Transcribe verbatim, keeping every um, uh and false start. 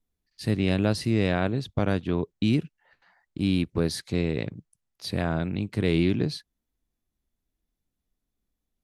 serían las ideales para yo ir y pues que sean increíbles.